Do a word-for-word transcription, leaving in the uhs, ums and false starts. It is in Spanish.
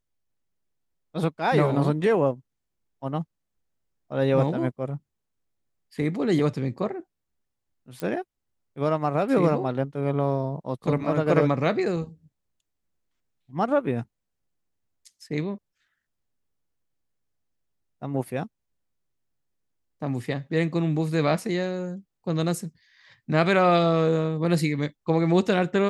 No son caballos, no No, son yeguas, ¿o no? O las yeguas no, también po. corren. Sí, pues le llevas también corre. ¿En serio? ¿Y corren más rápido o Sí, corren pues. más lento que los... o Corre son más, otra corre más categoría? rápido. Más rápido. Sí, pues. Están bufiadas. Están bufeadas. Vienen con un buff de base ya cuando nacen. Nada, pero bueno, sí, que me- como que me gustan harto